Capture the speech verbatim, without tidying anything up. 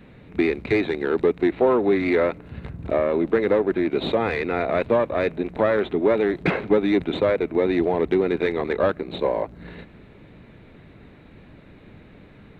be encasing her, but before we uh, uh, we bring it over to you to sign, I, I thought I'd inquire as to whether whether you've decided whether you want to do anything on the Arkansas.